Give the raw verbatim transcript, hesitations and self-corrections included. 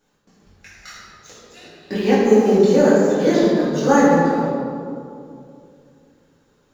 Приятно иметь дело с вежливым человеком.